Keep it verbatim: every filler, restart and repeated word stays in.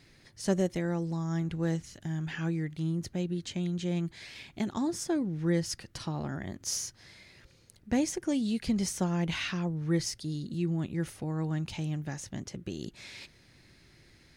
so that they're aligned with um, how your needs may be changing, and also risk tolerance. Basically, you can decide how risky you want your four oh one k investment to be.